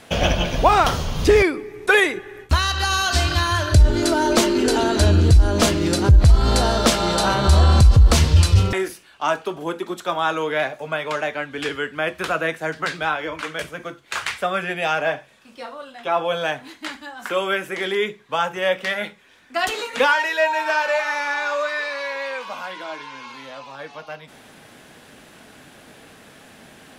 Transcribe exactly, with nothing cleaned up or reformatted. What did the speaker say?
One, two, three. My darling, I love you, I love you, I love you, I love you, I love you, I love you. आज तो बहुत ही कुछ कमाल हो गया है। Oh my God, I can't believe it. मैं इतने ज़्यादा एक्साइटमेंट में आ गया हूँ कि मेरे से कुछ समझ ही नहीं आ रहा है क्या बोलना है क्या बोलना है। So basically बात ये है कि गाड़ी लेने गाड़ी लेने जा रहे हैं। ओए भाई गाड़ी मिल रही है भाई, पता नहीं